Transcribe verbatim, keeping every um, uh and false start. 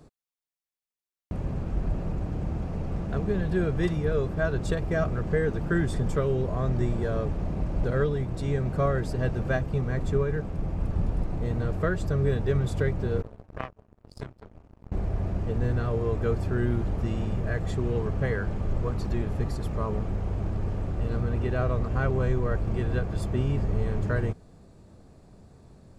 I'm going to do a video of how to check out and repair the cruise control on the uh, the early G M cars that had the vacuum actuator. And uh, first I'm going to demonstrate the problem, symptom, and then I will go through the actual repair, what to do to fix this problem. And I'm going to get out on the highway where I can get it up to speed and try to